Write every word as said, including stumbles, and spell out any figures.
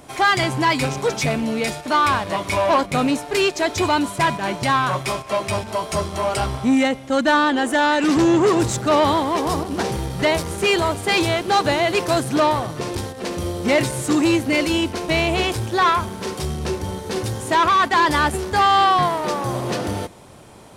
Ka ne zna još u čemu je stvar, o tom ispričat ću vam sada ja. I eto dana za ručkom desilo se jedno veliko zlo, jer su izneli petla sada na sto.